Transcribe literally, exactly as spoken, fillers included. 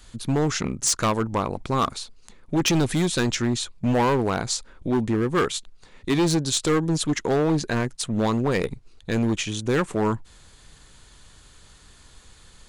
its motion discovered by Laplace, which in a few centuries, more or less, will be reversed. It is a disturbance which always acts one way, and which is therefore